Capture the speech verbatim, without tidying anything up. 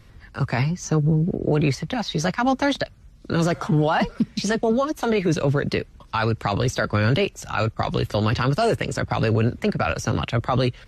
Okay, so what do you suggest? She's like, how about Thursday? And I was like, what? She's like, well, what would somebody who's over it do? I would probably start going on dates. I would probably fill my time with other things. I probably wouldn't think about it so much. I'd probably